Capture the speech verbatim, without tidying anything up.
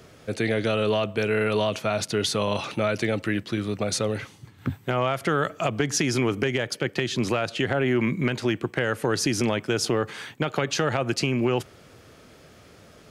I think I got a lot better, a lot faster. So, no, I think I'm pretty pleased with my summer. Now, after a big season with big expectations last year, how do you mentally prepare for a season like this where you're not quite sure how the team will